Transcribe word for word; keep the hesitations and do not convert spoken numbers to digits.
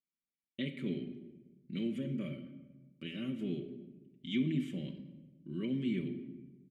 Echo, November, Bravo, Uniform, Romeo.